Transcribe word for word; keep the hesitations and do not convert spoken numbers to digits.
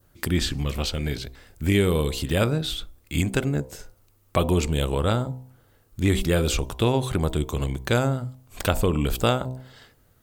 Η κρίση που μας βασανίζει. δύο χιλιάδες, ίντερνετ, παγκόσμια αγορά. δύο χιλιάδες οκτώ, χρηματοοικονομικά, καθόλου λεφτά.